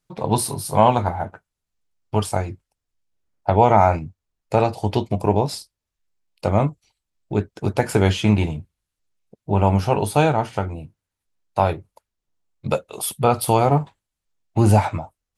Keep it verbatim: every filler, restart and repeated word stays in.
بص بص انا اقول لك على حاجه. بورسعيد عباره عن ثلاث خطوط ميكروباص، تمام، والت- والتاكسي ب عشرين جنيه، ولو مشوار قصير عشرة جنيه. طيب، ب- بلد صغيره وزحمه.